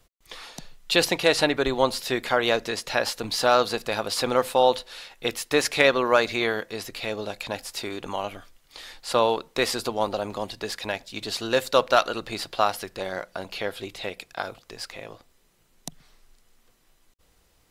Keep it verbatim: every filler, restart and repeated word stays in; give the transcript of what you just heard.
Just in case anybody wants to carry out this test themselves if they have a similar fault, it's this cable right here is the cable that connects to the monitor. So this is the one that I'm going to disconnect. You just lift up that little piece of plastic there and carefully take out this cable.